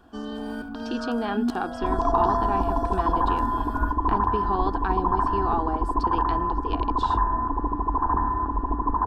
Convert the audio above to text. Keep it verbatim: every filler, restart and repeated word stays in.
teaching them to observe all that I have commanded you. And behold, I am with you always to the end of the age.